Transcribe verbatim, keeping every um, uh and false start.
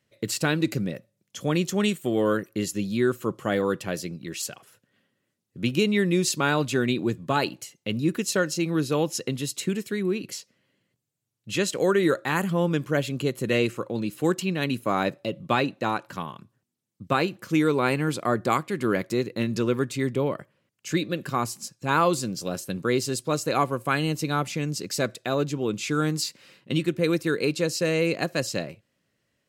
It's time to commit. twenty twenty-four is the year for prioritizing yourself. Begin your new smile journey with Byte, and you could start seeing results in just two to three weeks. Just order your at-home impression kit today for only fourteen ninety-five at byte dot com. Byte clear aligners are doctor-directed and delivered to your door. Treatment costs thousands less than braces, plus they offer financing options, accept eligible insurance, and you could pay with your H S A, F S A.